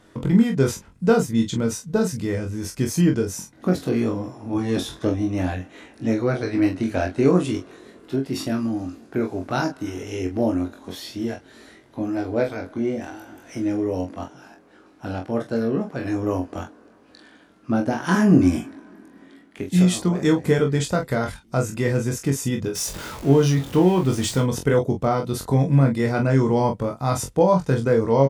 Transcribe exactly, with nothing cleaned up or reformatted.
oprimidas, das vítimas das guerras esquecidas. Questo io voglio sottolineare, le guerre dimenticate. Oggi tutti siamo preoccupati, e è buono che così sia, con la guerra qui in Europa, alla porta d'Europa e in Europa. Ma da anni Isto eu quero destacar, as guerras esquecidas. Hoje todos estamos preocupados com uma guerra na Europa, às portas da Europa,